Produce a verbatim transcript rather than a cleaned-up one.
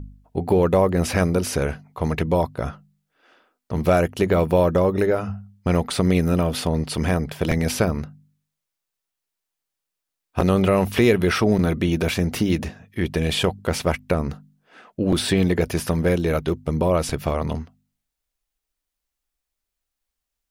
Och gårdagens händelser kommer tillbaka. De verkliga och vardagliga, men också minnen av sånt som hänt för länge sedan. Han undrar om fler visioner bidar sin tid ut i den tjocka svärtan, osynliga tills de väljer att uppenbara sig för honom.